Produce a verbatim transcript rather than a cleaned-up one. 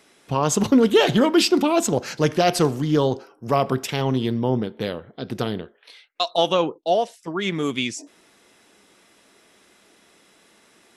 Possible? I'm like, yeah, you wrote Mission Impossible. Like, that's a real Robert Townian moment there at the diner. Uh, although all three movies